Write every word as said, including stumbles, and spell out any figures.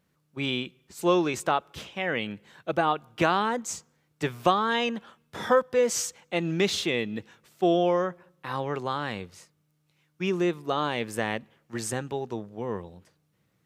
we slowly stop caring about God's divine purpose and mission for our lives. We live lives that resemble the world.